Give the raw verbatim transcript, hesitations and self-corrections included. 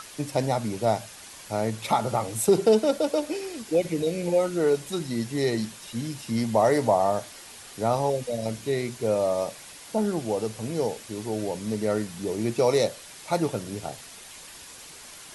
去参加比赛，还差着档次。我只能说是自己去骑一骑，玩一玩。然后呢，这个，但是我的朋友，比如说我们那边有一个教练，他就很厉害。